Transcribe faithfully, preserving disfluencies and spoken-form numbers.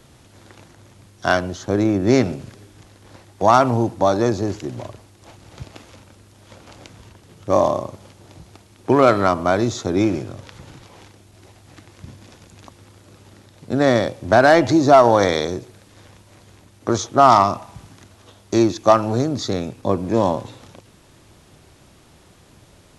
and sharirin, one who possesses the body. So, plural number is sharirino. In a varieties of ways, Krishna is convincing Arjuna